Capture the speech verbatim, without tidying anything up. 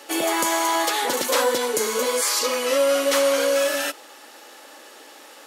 Yeah, I'm falling to miss you.